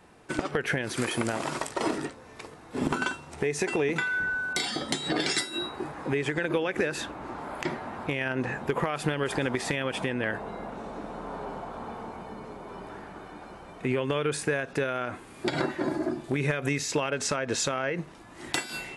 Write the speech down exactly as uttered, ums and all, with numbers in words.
upper transmission mount. Basically, these are going to go like this, and the cross member is going to be sandwiched in there. You'll notice that uh, we have these slotted side to side,